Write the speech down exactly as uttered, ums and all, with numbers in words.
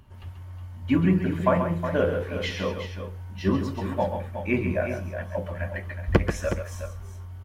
During the final third of each show, Jules performed arias and operatic excerpts.